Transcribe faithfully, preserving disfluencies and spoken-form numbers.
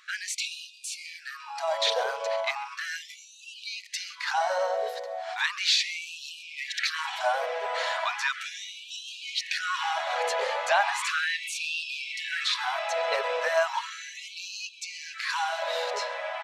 Anästhesien in Deutschland, in der Ruhe liegt die Kraft. Wenn die Schienen nicht klappern und der Boden nicht kracht, dann ist Heilzeit in Deutschland, in der Ruhe liegt die Kraft.